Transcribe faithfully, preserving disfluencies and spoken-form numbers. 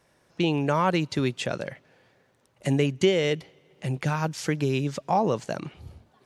being naughty to each other. And they did, and God forgave all of them.